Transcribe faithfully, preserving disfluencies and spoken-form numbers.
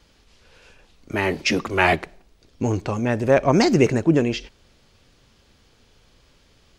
Mentsük meg, mondta a medve. A medvéknek ugyanis